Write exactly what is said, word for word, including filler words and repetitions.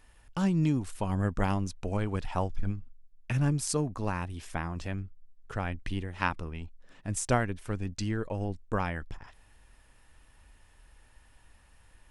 "I knew Farmer Brown's boy would help him, and I'm so glad he found him," cried Peter happily, and started for the dear Old Briar-patch.